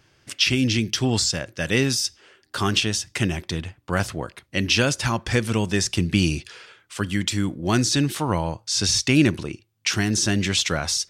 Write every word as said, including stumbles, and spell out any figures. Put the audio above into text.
changing tool set that is conscious connected breathwork, and just how pivotal this can be for you to once and for all sustainably transcend your stress